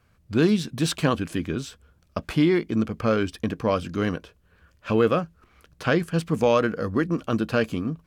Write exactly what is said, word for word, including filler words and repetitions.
These discounted figures appear in the proposed enterprise agreement. However, TAFE has provided a written undertaking